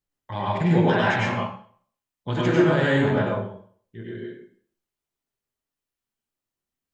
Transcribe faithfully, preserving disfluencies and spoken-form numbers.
啊，苹果派是吗？我在这边好像也有卖到过，有有有。